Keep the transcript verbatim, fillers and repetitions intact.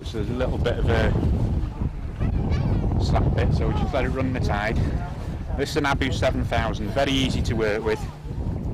So there's a little bit of a slack bit, so we just let it run the tide. This is an Abu seven thousand, very easy to work with.